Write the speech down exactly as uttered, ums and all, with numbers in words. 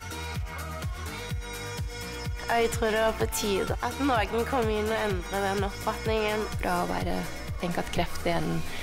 Jeg tror det var på tide at noen kom inn og endret den oppfatningen fra å være, tenke at kreft er en